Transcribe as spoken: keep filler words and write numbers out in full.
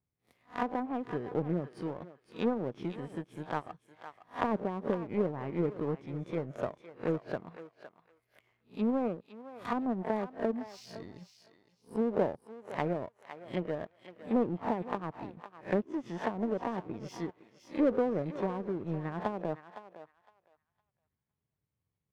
他刚开始我没有做，因为我其实是知道大家会越来越多经渐走，为什么？因为他们在分食 Google 还有那个那一块大饼，而事实上那个大饼是越多人加入，你拿到的